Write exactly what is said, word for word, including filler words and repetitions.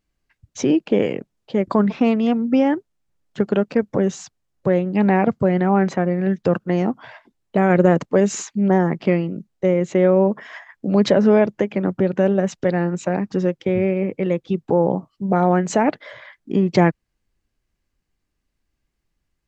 sí, que, que congenien bien. Yo creo que pues pueden ganar, pueden avanzar en el torneo. La verdad, pues nada, Kevin, te deseo mucha suerte, que no pierdas la esperanza. Yo sé que el equipo va a avanzar y ya